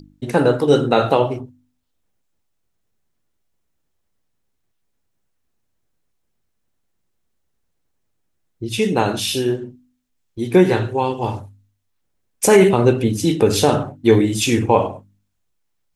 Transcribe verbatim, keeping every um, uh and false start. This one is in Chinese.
你看能不能难倒你？一句南诗，一个洋娃娃，在一旁的笔记本上有一句话：